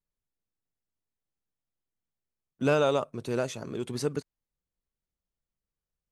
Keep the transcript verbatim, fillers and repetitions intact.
لا لا لا، ما تقلقش يا عم، الاتوبيسات